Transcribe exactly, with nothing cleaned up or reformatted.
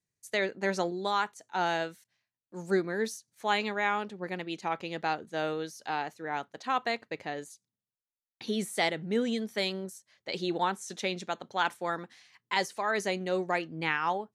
There, there's a lot of rumors flying around. We're going to be talking about those uh, throughout the topic because he's said a million things that he wants to change about the platform. As far as I know right now,